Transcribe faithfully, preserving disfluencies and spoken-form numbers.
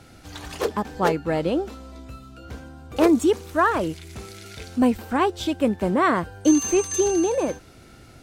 Apply breading. And deep fry. May fried chicken ka na in fifteen minutes.